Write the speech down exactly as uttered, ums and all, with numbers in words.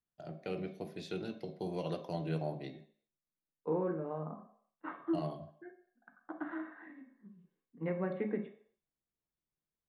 Un permis professionnel pour pouvoir la conduire en ville. Oh là, Ah, les voitures que tu